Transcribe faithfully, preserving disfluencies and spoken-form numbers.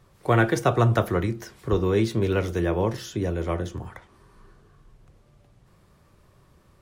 Quan aquesta planta ha florit, produeix milers de llavors i aleshores mor.